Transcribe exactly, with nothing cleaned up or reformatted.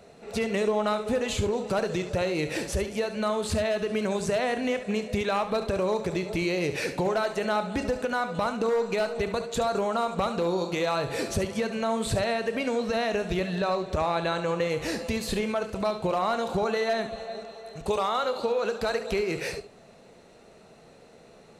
ने रोना फिर शुरू कर दिता है। सैयदना उसैद बिन हुज़ैर ने अपनी तिलावत रोक दी है। घोड़ा जनाब बिदकना बंद हो गया ते बच्चा रोना बंद हो गया है। सैयदना उसैद बिन हुज़ैर रज़ियल्लाहु ताला अन्हु ने तीसरी मर्तबा कुरान खोले है। कुरान खोल करके